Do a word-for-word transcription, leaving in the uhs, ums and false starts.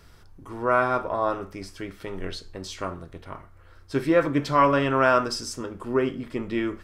grab on with these three fingers and strum the guitar. So if you have a guitar laying around, this is something great you can do.